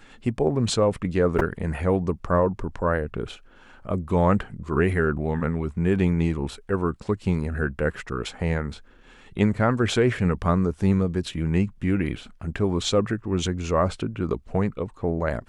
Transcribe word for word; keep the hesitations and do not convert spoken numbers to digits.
He pulled himself together and held the proud proprietress, a gaunt, gray-haired woman with knitting needles ever clicking in her dexterous hands, in conversation upon the theme of its unique beauties until the subject was exhausted to the point of collapse.